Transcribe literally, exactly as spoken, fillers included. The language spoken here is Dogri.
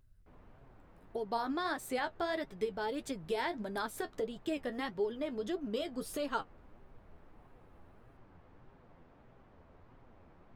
ओबामा आसेआ भारत दे बारे च गैर मनासब तरीके कन्नै बोलने मूजब में गुस्से हा।